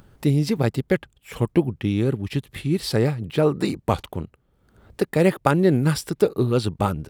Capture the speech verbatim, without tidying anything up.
تہنٛز وتہِ پیٹھ ژھۄٹک ڈھیر وٕچھتھ پھیرۍ سیاح جلدی پتھ کُن تہٕ کریکھ پننہ نستہٕ تہٕ ٲس بنٛد۔